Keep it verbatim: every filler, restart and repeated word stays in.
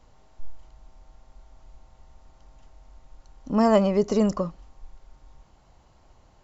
melanie витринку